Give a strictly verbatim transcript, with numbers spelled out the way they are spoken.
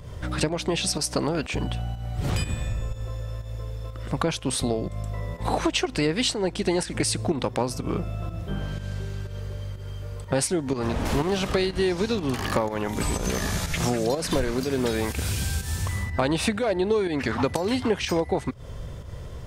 Хотя, может, меня сейчас восстановят что-нибудь. Ну, конечно, ту слоу. Какого черта, я вечно на какие-то несколько секунд опаздываю. А если бы было не... Ну, мне же, по идее, выдадут кого-нибудь, наверное. Во, смотри, выдали новеньких. А нифига, не новеньких, дополнительных чуваков.